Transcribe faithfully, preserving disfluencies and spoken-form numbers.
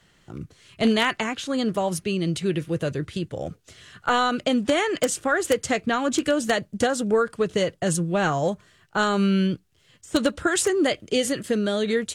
And that actually involves being intuitive with other people. Um, and then as far as the technology goes, that does work with it as well. Um, so the person that isn't familiar